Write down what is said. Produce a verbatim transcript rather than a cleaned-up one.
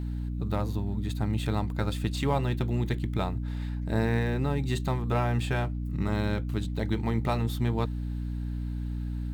Od razu gdzieś tam mi się lampka zaświeciła, no i to był mój taki plan. No i gdzieś tam wybrałem się, jakby moim planem w sumie była